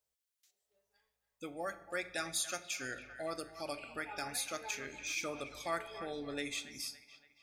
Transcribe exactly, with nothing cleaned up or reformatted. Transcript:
The work breakdown structure or the product breakdown structure show the part-whole relations.